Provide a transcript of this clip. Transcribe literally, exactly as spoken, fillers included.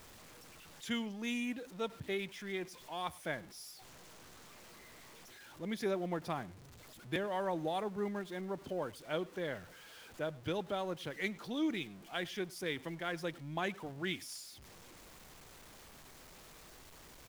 to lead the Patriots offense. Let me say that one more time. There are a lot of rumors and reports out there that Bill Belichick, including, I should say, from guys like Mike Reese,